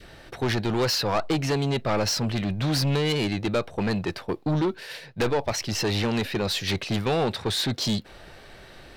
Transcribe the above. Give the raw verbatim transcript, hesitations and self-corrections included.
Le projet de loi sera examiné par l'Assemblée le douze mai et les débats promettent d'être houleux. D'abord parce qu'il s'agit en effet d'un sujet clivant entre ceux qui